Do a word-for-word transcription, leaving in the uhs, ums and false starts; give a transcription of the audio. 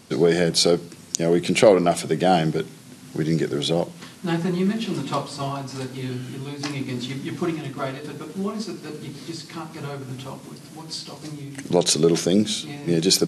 that we had. So, you know, we controlled enough of the game, but we didn't get the result. Nathan, you mentioned the top sides that you're, you're losing against. You, you're putting in a great effort, but what is it that you just can't get over the top with? What's stopping you? Lots of little things. Yeah, yeah just the